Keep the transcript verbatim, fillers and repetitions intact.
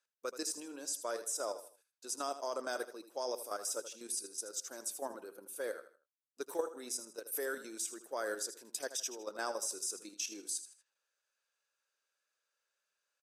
but this newness by itself does not automatically qualify such uses as transformative and fair. The court reasoned that fair use requires a contextual analysis of each use,